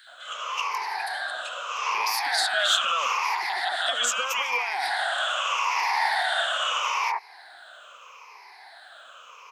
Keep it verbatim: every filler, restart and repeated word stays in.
Sensational. It was everywhere.